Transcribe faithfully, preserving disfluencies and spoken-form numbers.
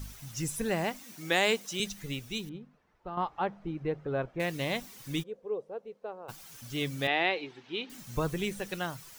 जिसलै में एह् चीज खरीदी ही तां हट्टी दे क्लर्कै ने मिगी भरोसा दित्ता हा जे में इसगी बदली सकनां।